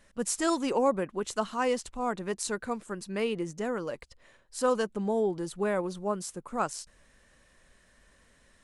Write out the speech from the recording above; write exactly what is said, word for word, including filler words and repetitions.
But still the orbit which the highest part of its circumference made is derelict, so that the mould is where was once the crust.